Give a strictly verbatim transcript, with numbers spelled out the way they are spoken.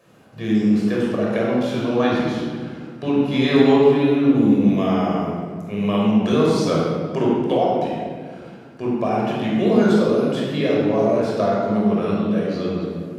de uns tempos para cá não precisou mais isso, porque houve uma, uma mudança para o top por parte de um restaurante que agora está comemorando dez anos